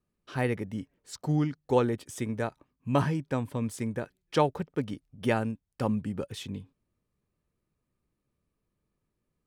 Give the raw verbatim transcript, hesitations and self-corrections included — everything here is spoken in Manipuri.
ꯍꯥꯏꯔꯒꯗꯤ ꯁ꯭ꯀꯨꯜ ꯀꯣꯂꯦꯖꯁꯤꯡꯗ ꯃꯍꯩ ꯇꯝꯐꯝꯁꯤꯡꯗ ꯆꯥꯎꯈꯠꯄꯒꯤ ꯒ꯭ꯌꯥꯟ ꯇꯝꯕꯤꯕ ꯑꯁꯤꯅꯤ꯫